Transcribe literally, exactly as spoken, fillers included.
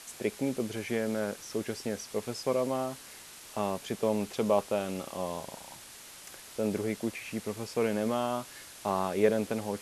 striktní, protože žijeme současně s profesorama a přitom třeba ten, ten druhý klučičí profesory nemá a jeden ten holčičí